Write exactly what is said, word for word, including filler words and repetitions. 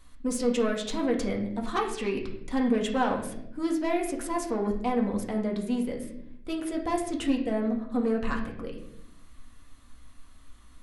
Mister George Cheverton of High Street, Tunbridge Wells, who is very successful with animals and their diseases, thinks it best to treat them homeopathically.